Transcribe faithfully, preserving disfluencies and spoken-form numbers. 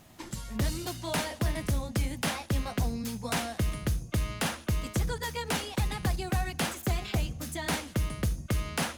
Remember, boy, when I told you that you're my only one. You took a look at me and I thought you were arrogant to say, hey, we're done.